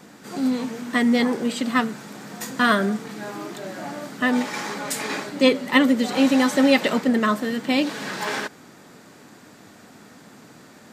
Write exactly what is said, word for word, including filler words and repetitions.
Mm-hmm. And then we should have, um, um, they, I don't think there's anything else. Then we have to open the mouth of the pig.